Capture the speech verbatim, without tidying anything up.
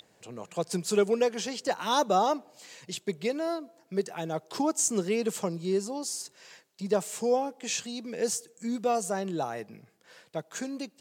Und noch trotzdem zu der Wundergeschichte, aber ich beginne mit einer kurzen Rede von Jesus, die davor geschrieben ist über sein Leiden. Da kündigt